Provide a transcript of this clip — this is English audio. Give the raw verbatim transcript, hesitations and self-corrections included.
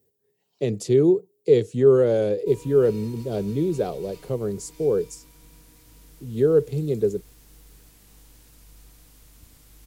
And two, if you're a if you're a, a news outlet covering sports, your opinion doesn't